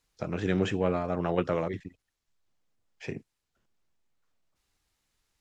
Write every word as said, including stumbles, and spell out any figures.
O sea, nos iremos igual a dar una vuelta con la bici. Sí.